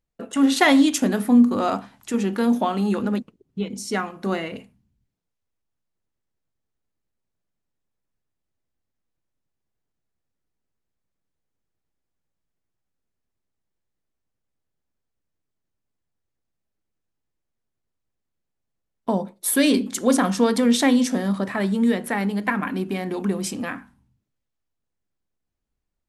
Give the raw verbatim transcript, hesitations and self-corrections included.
就是单依纯的风格，就是跟黄龄有那么一点像，对。哦，所以我想说，就是单依纯和她的音乐在那个大马那边流不流行啊？